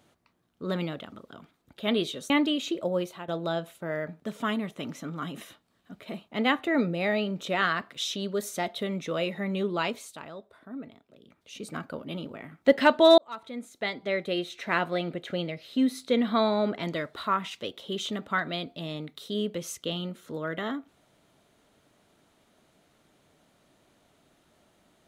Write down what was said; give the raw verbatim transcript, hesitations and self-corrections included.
Let me know down below. Candy's just Candy. She always had a love for the finer things in life. Okay. And after marrying Jack, she was set to enjoy her new lifestyle permanently. She's not going anywhere. The couple often spent their days traveling between their Houston home and their posh vacation apartment in Key Biscayne, Florida.